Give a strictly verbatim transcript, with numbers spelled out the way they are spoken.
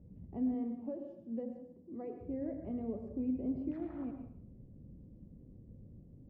and then push this right here and it will squeeze into your hand.